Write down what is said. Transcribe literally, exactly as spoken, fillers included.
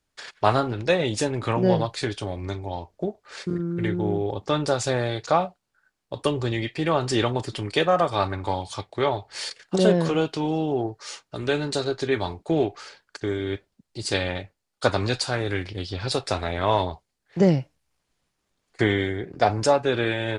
많았는데 이제는 그런 건 네. 확실히 좀 없는 것 같고 음, 그리고 어떤 자세가 어떤 근육이 필요한지 이런 것도 좀 깨달아가는 것 같고요. 사실 네. 그래도 안 되는 자세들이 많고 그 이제 아까 남녀 차이를 얘기하셨잖아요. 네. 그 남자들은